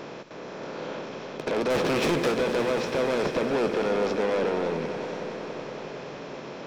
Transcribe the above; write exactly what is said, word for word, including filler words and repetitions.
Когда включить, тогда давай вставай, с тобой переразговариваем.